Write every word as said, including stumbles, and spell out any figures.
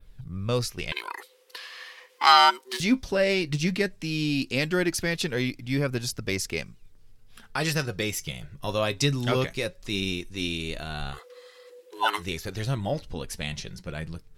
mostly anywhere. Um, did you play? Did you get the Android expansion, or you, do you have the, just the base game? I just have the base game. Although I did look okay. at the the uh, the there's not multiple expansions, but I looked